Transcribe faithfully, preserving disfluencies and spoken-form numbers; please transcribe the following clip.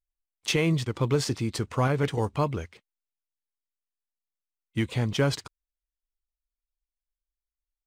Change the publicity to private or public. You can just